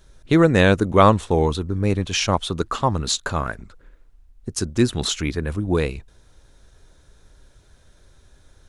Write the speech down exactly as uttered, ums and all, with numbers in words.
Here and there the ground floors have been made into shops of the commonest kind. It's a dismal street in every way.